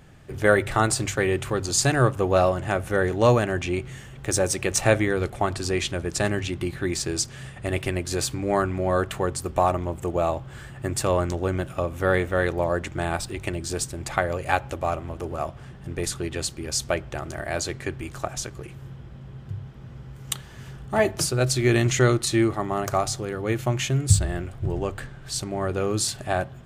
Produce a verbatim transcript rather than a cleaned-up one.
very concentrated towards the center of the well and have very low energy, because as it gets heavier, the quantization of its energy decreases, and it can exist more and more towards the bottom of the well until, in the limit of very, very large mass, it can exist entirely at the bottom of the well and basically just be a spike down there, as it could be classically. Alright, so that's a good intro to harmonic oscillator wave functions, and we'll look some more of those at